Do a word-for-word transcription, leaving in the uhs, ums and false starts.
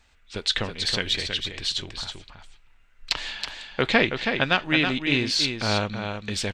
that's currently associated with this toolpath. Okay, okay, and that really, and that really is, is, um, um, is